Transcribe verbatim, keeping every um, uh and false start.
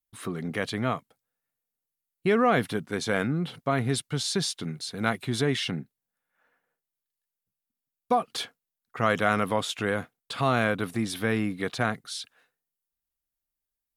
skilful in getting up. He arrived at this end by his persistence in accusation. "But," cried Anne of Austria, tired of these vague attacks,